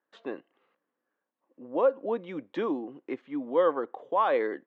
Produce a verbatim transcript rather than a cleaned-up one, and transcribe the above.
What would you do if you were required